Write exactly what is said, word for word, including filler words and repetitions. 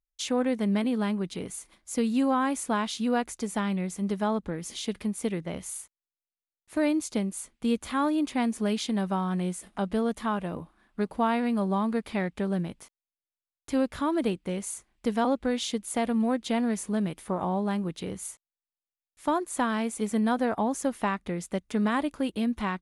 shorter than many languages, so U I slash U X designers and developers should consider this. For instance, the Italian translation of on is abilitato, requiring a longer character limit. To accommodate this, developers should set a more generous limit for all languages. Font size is another also factors that dramatically impact